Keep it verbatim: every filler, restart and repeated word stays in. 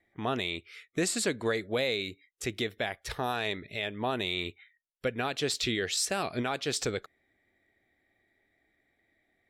money. This is a great way to give back time and money, but not just to yourself, not just to the